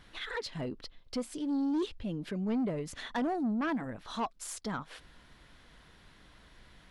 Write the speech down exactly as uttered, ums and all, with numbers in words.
I had hoped to see leaping from windows and all manner of hot stuff.